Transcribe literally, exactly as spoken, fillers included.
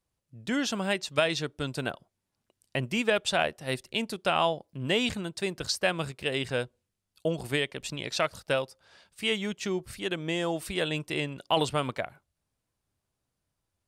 duurzaamheidswijzer punt n l. En die website heeft in totaal negenentwintig stemmen gekregen, ongeveer, ik heb ze niet exact geteld, via YouTube, via de mail, via LinkedIn, alles bij elkaar.